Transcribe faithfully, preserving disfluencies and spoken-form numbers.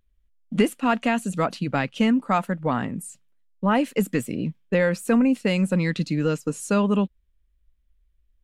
This podcast is brought to you by Kim Crawford Wines. Life is busy. There are so many things on your to-do list with so little